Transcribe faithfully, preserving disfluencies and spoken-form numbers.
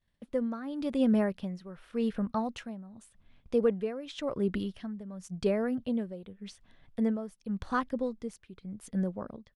If the mind of the Americans were free from all trammels, they would very shortly become the most daring innovators and the most implacable disputants in the world.